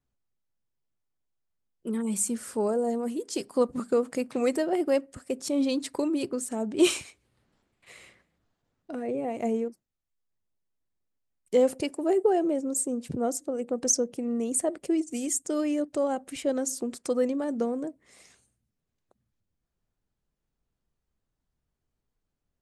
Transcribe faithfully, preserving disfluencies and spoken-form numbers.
Ai, se for, ela é uma ridícula, porque eu fiquei com muita vergonha porque tinha gente comigo, sabe? Ai, ai, aí eu, eu fiquei com vergonha mesmo, assim, tipo, nossa, falei com uma pessoa que nem sabe que eu existo e eu tô lá puxando assunto toda animadona.